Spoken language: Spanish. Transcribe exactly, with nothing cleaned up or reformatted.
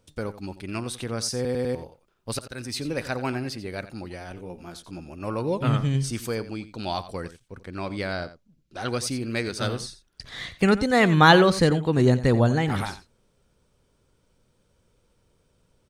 pero como que no los quiero hacer. O sea, la transición de dejar one-liners y llegar como ya a algo más como monólogo, uh-huh. sí fue muy como awkward, porque no había algo así en medio, ¿sabes? Que no tiene de malo ser un comediante de one-liners. Ajá.